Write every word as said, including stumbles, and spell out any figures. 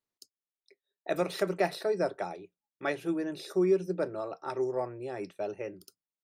Efo'r llyfrgelloedd ar gau, mae rhywun yn llwyr ddibynnol ar wroniaid fel hyn.